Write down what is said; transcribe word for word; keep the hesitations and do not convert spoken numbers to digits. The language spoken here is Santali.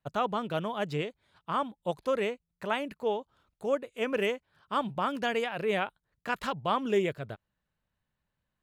ᱵᱟᱛᱟᱣ ᱵᱟᱝ ᱜᱟᱱᱚᱜᱼᱟ ᱡᱮ ᱟᱢ ᱚᱠᱛᱚ ᱨᱮ ᱠᱞᱟᱭᱮᱱᱴ ᱠᱚ ᱠᱳᱰ ᱮᱢ ᱨᱮ ᱟᱢ ᱵᱟᱝ ᱫᱟᱲᱮᱭᱟᱜ ᱨᱮᱭᱟᱜ ᱠᱟᱛᱷᱟ ᱵᱟᱢ ᱞᱟᱹᱭ ᱟᱠᱟᱫᱟ ᱾